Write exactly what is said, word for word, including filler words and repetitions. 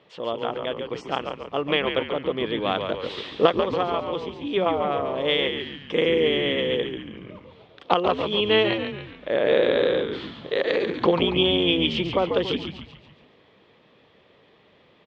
sono allargati quest'anno, almeno per quanto mi riguarda. La cosa positiva è che alla fine eh, eh, con i miei cinquantacinque